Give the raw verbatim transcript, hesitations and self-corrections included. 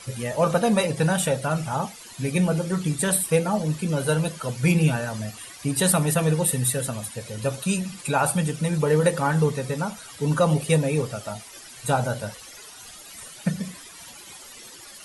है। और पता है मैं इतना शैतान था, लेकिन मतलब जो टीचर्स थे ना उनकी नज़र में कभी नहीं आया मैं। टीचर्स हमेशा मेरे को सिंसियर समझते थे, जबकि क्लास में जितने भी बड़े बड़े कांड होते थे ना उनका मुखिया मैं ही होता था ज़्यादातर।